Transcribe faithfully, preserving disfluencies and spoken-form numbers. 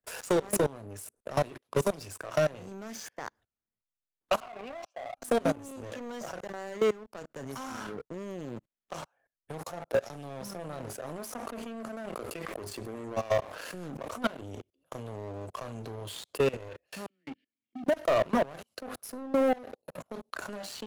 そう、そうなんです。はい、ご存知ですか？はい。見ました。あ、見ました。そうなんですね。見ました。あれ良かったです。うん。あ、よかった。あの、そうなんです。あの作品がなんか結構自分は、うん、まあ、かなり、あの、感動して、なんか、まあ、割と普通の話